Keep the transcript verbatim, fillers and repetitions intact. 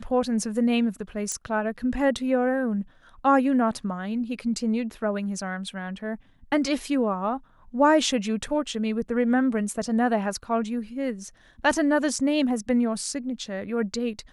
importance of the name of the place, Clara, compared to your own? Are you not mine?" he continued, throwing his arms round her. "And if you are, why should you torture me with the remembrance that another has called you his, that another's name has been your signature, your date,